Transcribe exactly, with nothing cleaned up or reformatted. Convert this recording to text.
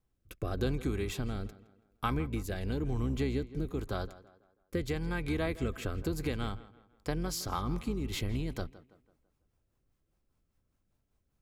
उत्पादन क्युरेशनांत आमी डिझायनर म्हुणून जे यत्न करतात ते जेन्ना गिरायक लक्षांतच घेना तेन्ना सामकी निरशेणी येता.